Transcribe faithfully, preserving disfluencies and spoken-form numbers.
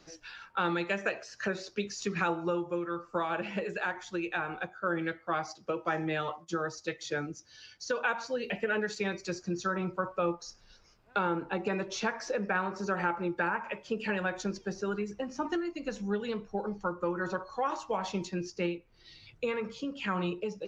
Um, I guess that kind of speaks to how low voter fraud is actually um, occurring across vote by mail jurisdictions. So absolutely, I can understand it's disconcerting for folks. Um, again, the checks and balances are happening back at King County Elections facilities. And something I think is really important for voters across Washington State and in King County is that